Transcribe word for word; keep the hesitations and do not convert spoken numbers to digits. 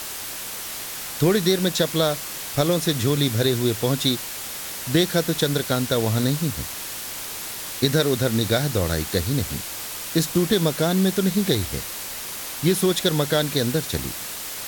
थोड़ी देर में चपला फलों से झोली भरे हुए पहुंची। देखा तो चंद्रकांता वहां नहीं है। इधर उधर निगाह दौड़ाई, कहीं नहीं। इस टूटे मकान में तो नहीं गई है, ये सोचकर मकान के अंदर चली।